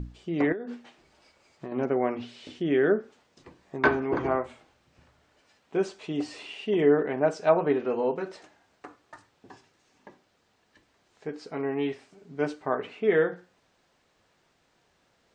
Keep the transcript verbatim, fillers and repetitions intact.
here, and another one here, and then we have this piece here, and that's elevated a little bit. Fits underneath this part here.